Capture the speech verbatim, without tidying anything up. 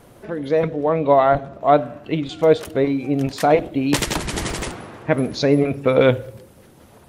For example, one guy, I, he's supposed to be in safety, haven't seen him for